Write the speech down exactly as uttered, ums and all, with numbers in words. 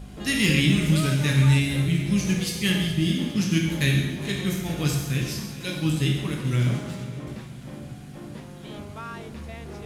Des verrines, vous alternez une couche de biscuit imbibé, une couche de crème, quelques framboises fraîches, de la groseille pour la couleur.